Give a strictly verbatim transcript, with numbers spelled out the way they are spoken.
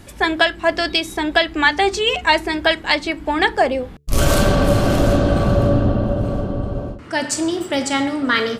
સંકલ્પ હતો તે સંકલ્પ માતાજીએ આ સંકલ્પ આજે પૂર્ણ કર્યો। કચ્છની પ્રજાનું માની